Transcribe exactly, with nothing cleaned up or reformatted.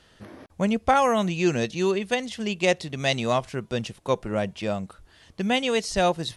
When you power on the unit, you'll eventually get to the menu after a bunch of copyright junk. The menu itself is